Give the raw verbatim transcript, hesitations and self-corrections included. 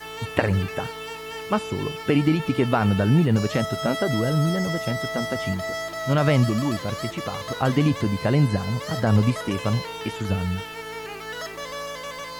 trenta, ma solo per i delitti che vanno dal millenovecentottantadue al millenovecentottantacinque, non avendo lui partecipato al delitto di Calenzano a danno di Stefano e Susanna.